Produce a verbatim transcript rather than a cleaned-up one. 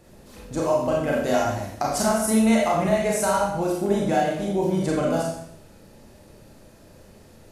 जो अब बन करते आ रहे हैं। अक्षरा सिंह ने अभिनय के साथ भोजपुरी गायकी को भी जबरदस्त